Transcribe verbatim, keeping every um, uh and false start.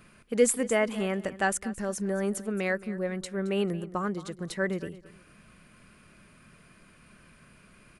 It is the dead hand that thus compels millions of American women to remain in the bondage of maternity.